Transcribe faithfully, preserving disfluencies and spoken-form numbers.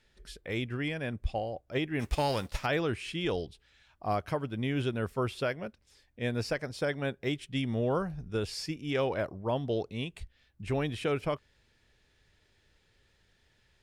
Adrian and Paul, Adrian Paul and Tyler Shields uh, covered the news in their first segment. In the second segment, H D Moore, the C E O at Rumble Incorporated, joined the show to talk